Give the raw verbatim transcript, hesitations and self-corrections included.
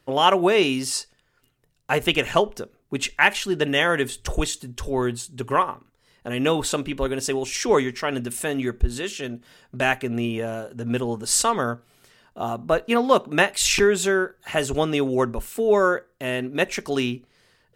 a lot of ways, I think it helped him, which actually the narrative's twisted towards DeGrom. And I know some people are going to say, well, sure, you're trying to defend your position back in the uh, the middle of the summer. Uh, but, you know, look, Max Scherzer has won the award before, and metrically,